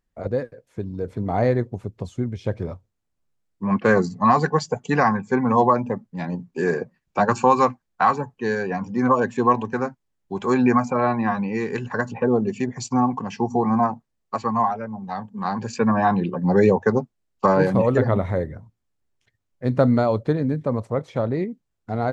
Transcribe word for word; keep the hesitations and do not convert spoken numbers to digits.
اداء في ال- في المعارك وفي التصوير بالشكل ده. ممتاز. انا عاوزك بس تحكي لي عن الفيلم اللي هو بقى انت يعني آه، بتاع جاد فازر. عاوزك آه، يعني تديني رايك فيه برضو كده، وتقول لي مثلا يعني ايه ايه الحاجات الحلوه اللي فيه، بحيث ان انا ممكن اشوفه، لان انا اسمع ان هو علامه من علامات من علامات السينما يعني الاجنبيه وكده. شوف فيعني هقول احكي لك لي على عنه. حاجه. انت اما قلت لي ان انت ما اتفرجتش عليه، انا